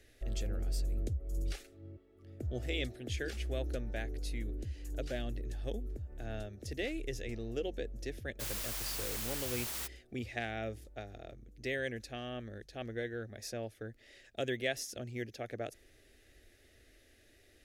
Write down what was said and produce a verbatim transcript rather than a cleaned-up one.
and generosity. Well, hey, Imprint Church, welcome back to Abound in Hope. Um, today is a little bit different of an episode. Normally, we have uh, Darren or Tom or Tom McGregor or myself or other guests on here to talk about